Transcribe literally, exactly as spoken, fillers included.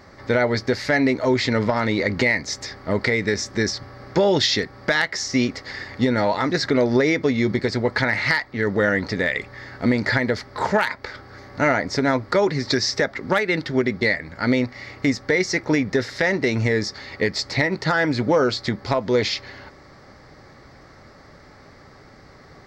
that I was defending Ocean Avani against. Okay, this this bullshit backseat, you know, I'm just gonna label you because of what kind of hat you're wearing today. I mean, kind of crap. Alright, so now Goat has just stepped right into it again. I mean, he's basically defending his, it's ten times worse to publish